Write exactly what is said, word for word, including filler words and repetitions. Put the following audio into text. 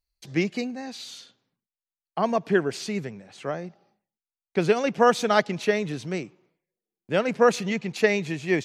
speaking this, I'm up here receiving this, right? Because the only person I can change is me. The only person you can change is you.